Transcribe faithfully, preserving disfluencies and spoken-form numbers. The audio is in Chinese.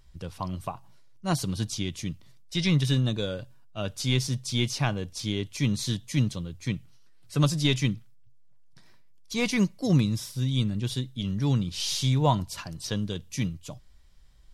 的方法。那什么是接菌？接菌就是那个呃，接是接洽的接，菌是菌种的菌。什么是接菌？接菌顾名思义呢，就是引入你希望产生的菌种。